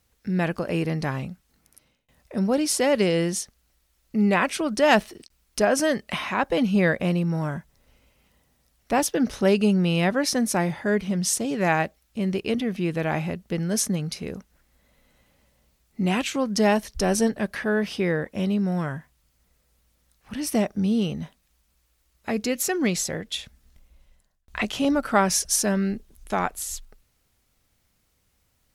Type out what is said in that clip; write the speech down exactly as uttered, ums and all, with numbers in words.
medical aid in dying. And what he said is, natural death doesn't happen here anymore. That's been plaguing me ever since I heard him say that in the interview that I had been listening to. Natural death doesn't occur here anymore. What does that mean? I did some research. I came across some thoughts